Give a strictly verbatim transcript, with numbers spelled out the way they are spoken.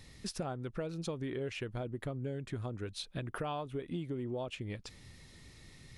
This time, the presence of the airship had become known to hundreds, and crowds were eagerly watching it.